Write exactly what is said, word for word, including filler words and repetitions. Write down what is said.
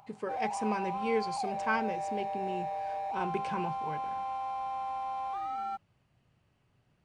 for X amount of years or some time that's making me um, become a hoarder.